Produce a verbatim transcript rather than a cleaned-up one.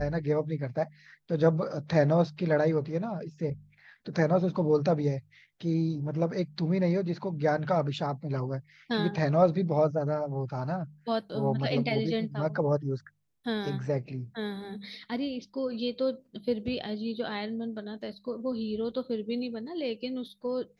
है ना, give up नहीं करता है. तो जब थेनोस की लड़ाई होती है ना इससे, तो थेनोस उसको बोलता भी है कि मतलब एक तुम ही नहीं हो जिसको ज्ञान का अभिशाप मिला हुआ है, क्योंकि हाँ थेनोस भी बहुत ज्यादा वो था ना, बहुत वो मतलब मतलब वो भी अपने इंटेलिजेंट था दिमाग वो. का बहुत यूज. हाँ एग्जैक्टली exactly. हाँ हाँ. अरे इसको ये तो फिर भी, आज ये जो आयरन मैन बना था, इसको वो हीरो तो फिर भी नहीं बना, लेकिन उसको